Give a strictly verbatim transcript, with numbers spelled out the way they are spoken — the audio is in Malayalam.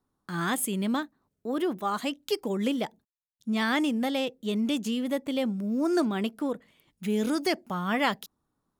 ആ സിനിമ ഒരു വഹയ്ക്ക് കൊള്ളില്ല. ഞാൻ ഇന്നലെ എൻറെ ജീവിതത്തിലെ മൂന്ന് മണിക്കൂർ വെറുതെ പാഴാക്കി.